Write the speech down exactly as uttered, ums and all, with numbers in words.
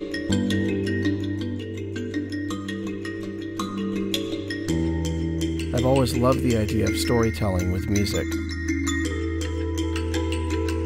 I've always loved the idea of storytelling with music.